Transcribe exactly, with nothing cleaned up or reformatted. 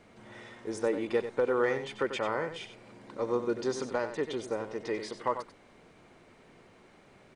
is that you get better range per charge, although the disadvantage is that it takes approximately